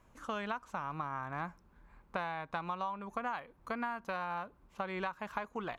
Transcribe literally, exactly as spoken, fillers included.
เคยรักษาหมานะแต่แต่มาลองดูก็ได้ก็น่าจะสรีระคล้ายๆคุณแหละ